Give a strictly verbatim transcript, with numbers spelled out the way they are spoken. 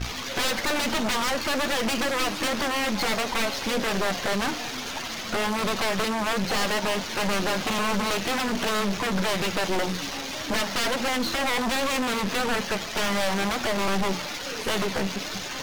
आजकल मैं तो बाहर से अगर रेडी करवाती हूँ तो वो ज़्यादा कॉस्टली पड़ जाता है ना, तो मेरे अकॉर्डिंग वो ज़्यादा बेस्ट पड़ेगा कि लोग लेके हम ट्रेन खुद रेडी कर लें। बस सारे फ्रेंड्स तो होंगे, वो मिलकर हो सकता है ना, करना ही रेडी कर सकते।